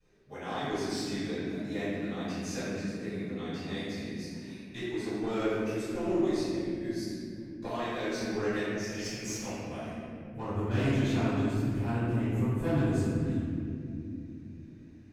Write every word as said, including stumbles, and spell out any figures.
When I was a student at the end of the nineteen seventies, beginning of the nineteen eighties, it was a word which was always used by those who were against it in some way. One of the major challenges to the canon came from feminism.